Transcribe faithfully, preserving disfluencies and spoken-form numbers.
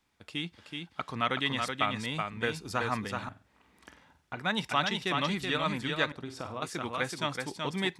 ako narodenie z panny bez zahambenia. Ak na nich tlačíte, mnohí vzdelaní ľudia, ktorí sa hlásia ku kresťanstvu, odmietnú